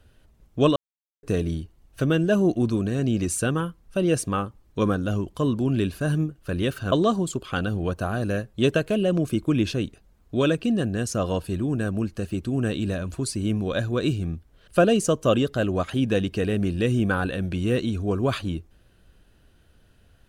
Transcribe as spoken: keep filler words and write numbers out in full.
والأمر التالي: فمن له أذنان للسمع فليسمع، ومن له قلب للفهم فليفهم. الله سبحانه وتعالى يتكلم في كل شيء، ولكن الناس غافلون ملتفتون إلى أنفسهم وأهوائهم، فليس الطريق الوحيد لكلام الله مع الأنبياء هو الوحي،